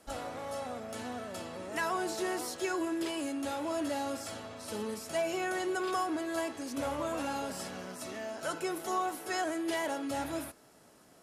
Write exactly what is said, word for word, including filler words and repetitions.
Now it's just you and me and no one else. So let's stay here in the moment like there's nowhere else. Looking for a feeling that I've never